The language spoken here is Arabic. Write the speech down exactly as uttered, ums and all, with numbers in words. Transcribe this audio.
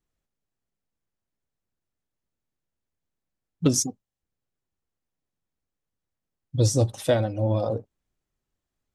بالظبط. بالظبط فعلا هو